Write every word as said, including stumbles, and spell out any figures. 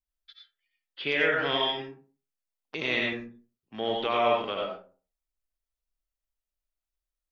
care home in Moldova.